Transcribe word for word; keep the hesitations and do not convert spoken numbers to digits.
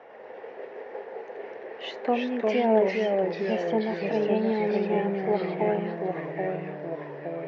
Что мне делать, если настроение у меня плохое?